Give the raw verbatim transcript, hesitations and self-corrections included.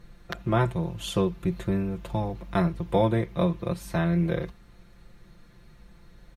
Metal sewed between the top and the body of the cylinder.